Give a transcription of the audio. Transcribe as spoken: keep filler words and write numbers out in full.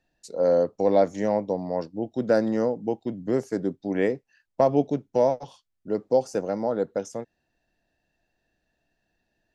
Euh, pour la viande, on mange beaucoup d'agneau, beaucoup de bœuf et de poulet, pas beaucoup de porc. Le porc, c'est vraiment les personnes